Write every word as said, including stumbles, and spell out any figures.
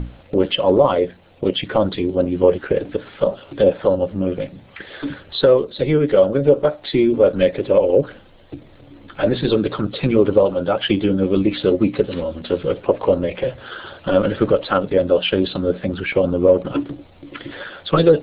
which are live, which you can't do when you've already created the, fil the film of moving. So, so here we go. I'm going to go back to webmaker dot org, and this is under continual development, actually doing a release a week at the moment of, of Popcorn Maker. Um, and if we've got time at the end, I'll show you some of the things which are on the roadmap. So I go